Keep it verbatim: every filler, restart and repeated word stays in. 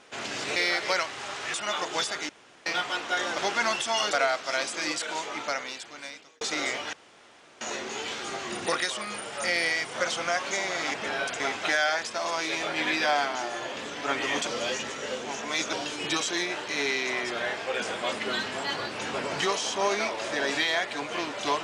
Eh, bueno, es una propuesta que una pantalla Pop en ocho para, para este disco y para mi disco inédito que sigue. Porque es un eh, personaje que, que ha estado ahí en mi vida durante mucho tiempo. Yo soy, eh, yo soy de la idea que un productor